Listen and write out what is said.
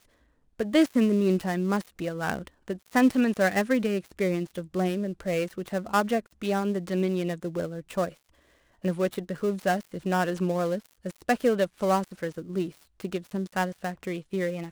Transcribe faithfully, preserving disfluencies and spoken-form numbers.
But this in the meantime must be allowed, that sentiments are every day experienced of blame and praise which have objects beyond the dominion of the will or choice, and of which it behooves us, if not as moralists, as speculative philosophers at least, to give some satisfactory theory and